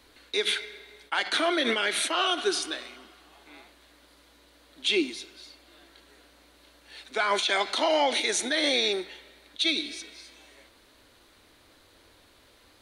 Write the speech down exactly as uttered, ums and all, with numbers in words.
If I come in my Father's name, Jesus, thou shalt call his name Jesus.